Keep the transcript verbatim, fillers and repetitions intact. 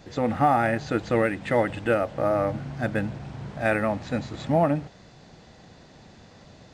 It's on high, so it's already charged up. Uh, I've been at it on since this morning.